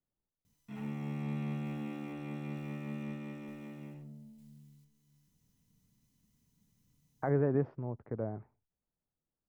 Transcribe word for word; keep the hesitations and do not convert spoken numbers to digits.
حاجة زي ديس نوت كده يعني.